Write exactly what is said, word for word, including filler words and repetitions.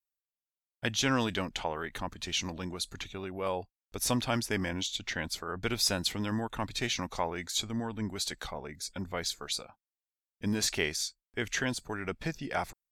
I generally don't tolerate computational linguists particularly well, but sometimes they manage to transfer a bit of sense from their more computational colleagues to the more linguistic colleagues, and vice versa. In this case, they have transported a pithy aphorism